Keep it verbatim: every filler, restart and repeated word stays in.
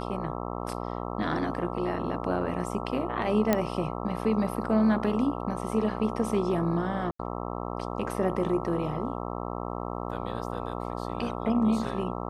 que no, no, no creo que la, la pueda ver, así que ahí la dejé. Me fui, me fui con una peli, no sé si lo has visto, se llama Extraterritorial. También está en Netflix. Sí, está en Netflix.